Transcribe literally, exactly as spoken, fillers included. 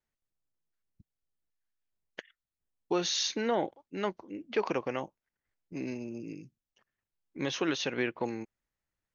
Pues no, no, yo creo que no. Mm, me suele servir con